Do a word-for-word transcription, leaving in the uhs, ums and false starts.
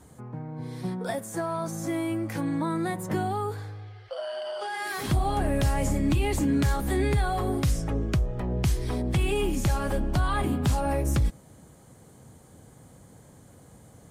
Let's all sing, come on, let's go. Four eyes and ears and mouth and nose, these are the body parts